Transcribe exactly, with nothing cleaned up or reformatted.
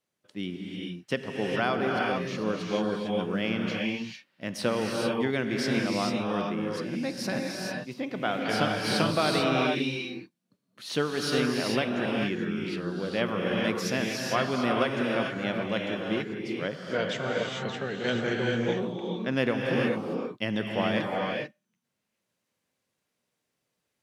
the typical route is, but I'm sure it's well within the range. And so you're going to be seeing a lot more of these. And it makes sense. You think about some, somebody servicing electric meters or whatever, it makes sense. Why wouldn't the electric company have electric vehicles, right? That's right, that's right. And they don't pollute. And they don't pollute. And they're quiet.